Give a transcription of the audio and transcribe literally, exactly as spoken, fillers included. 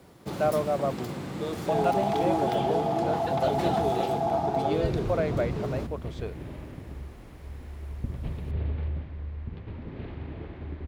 दारगा बाबु अन्नानै बे गथ'खौ बियो फरायबाय थानाय गथ'सो।